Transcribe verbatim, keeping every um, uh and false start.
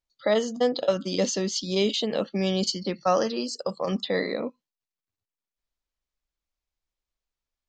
President of the Association of Municipalities of Ontario.